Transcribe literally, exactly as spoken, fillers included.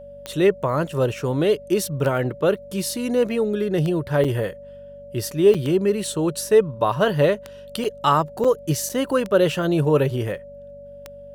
पिछले पाँच वर्षों में इस ब्रांड पर किसी ने भी उँगली नहीं उठाई है, इसलिए ये मेरी सोच से बाहर है कि आपको इससे कोई परेशानी हो रही है।